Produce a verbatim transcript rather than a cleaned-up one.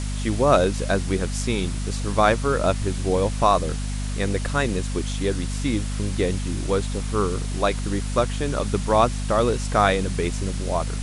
She was, as we have seen, the survivor of his royal father, and the kindness which she had received from Genji was to her like the reflection of the broad starlit sky in a basin of water.